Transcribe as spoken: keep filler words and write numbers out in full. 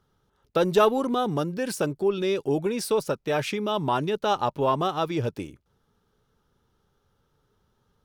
તંજાવુરમાં મંદિર સંકુલને ઓગણીસસો સત્યાશીમાં માન્યતા આપવામાં આવી હતી.